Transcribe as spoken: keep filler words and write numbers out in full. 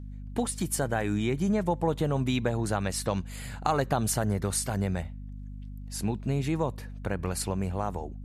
Pustiť sa dajú jedine v oplotenom výbehu za mestom, ale tam sa nedostaneme. Smutný život, prebleslo mi hlavou.